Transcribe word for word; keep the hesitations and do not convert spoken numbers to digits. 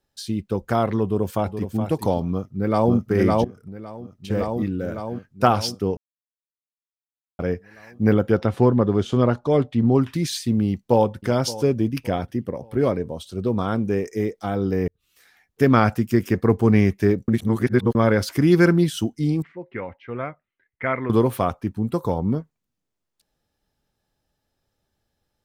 sito carlo dorofatti punto com, nella home page c'è il tasto nella piattaforma dove sono raccolti moltissimi podcast dedicati proprio alle vostre domande e alle tematiche che proponete. Potete continuare a scrivermi su info chiocciola carlo dorofatti punto com